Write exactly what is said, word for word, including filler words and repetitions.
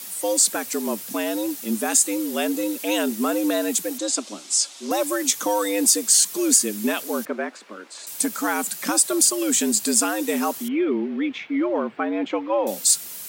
Full spectrum of planning, investing, lending, and money management disciplines. Leverage Corient's exclusive network of experts to craft custom solutions designed to help you reach your financial goals.